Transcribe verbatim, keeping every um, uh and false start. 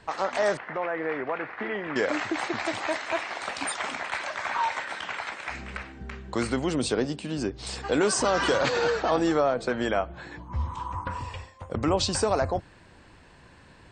Un F dans la grille. What a feeling. À cause de vous, je me suis ridiculisé. Le cinq. On y va, Jamila. Blanchisseur à la campagne.